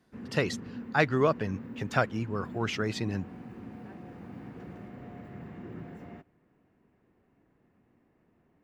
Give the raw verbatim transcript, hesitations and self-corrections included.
taste. I grew up in Kentucky where horse racing and